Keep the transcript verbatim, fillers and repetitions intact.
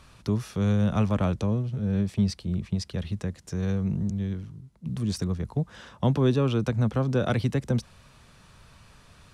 Alvar Aalto, fiński, fiński architekt dwudziestego wieku. On powiedział, że tak naprawdę architektem